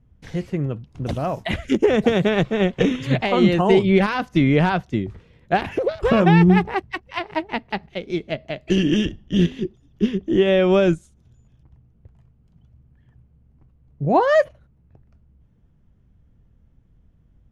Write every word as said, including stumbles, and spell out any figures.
hitting the the bell. Hey, you, you have to. You have to. um. yeah. yeah, it was. What?